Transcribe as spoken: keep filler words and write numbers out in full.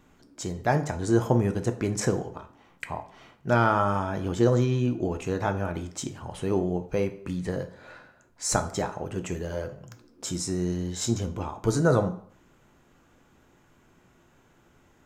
简单讲就是后面有个在鞭策我吧。好，那有些东西我觉得他没办法理解，所以我被逼着上架，我就觉得其实心情不好，不是那种